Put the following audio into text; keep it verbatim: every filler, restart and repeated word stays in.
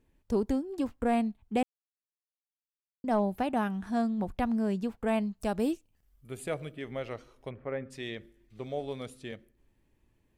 Thủ tướng Ukraine đến đầu phái đoàn hơn một trăm người Ukraine cho biết